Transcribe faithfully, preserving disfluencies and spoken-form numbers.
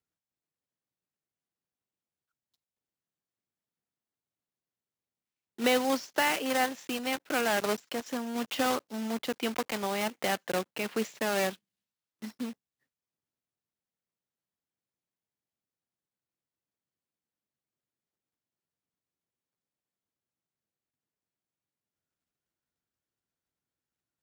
Me gusta ir al cine, pero la verdad es que hace mucho, mucho tiempo que no voy al teatro. ¿Qué fuiste a ver? Ujú.